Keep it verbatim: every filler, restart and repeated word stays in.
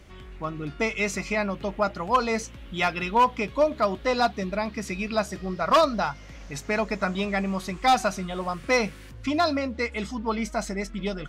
cuando el P S G anotó cuatro goles y agregó que con cautela tendrán que seguir la segunda ronda. Espero que también ganemos en casa, señaló Van P. Finalmente, el futbolista se despidió del